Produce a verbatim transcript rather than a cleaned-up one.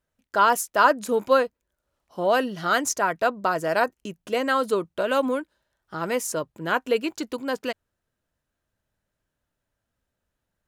कास्ताद झोंपय! हो ल्हान स्टार्ट अप बाजारांत इतलें नांव जोडटलो म्हूण हांवें सपनांत लेगीत चिंतूंक नासलें.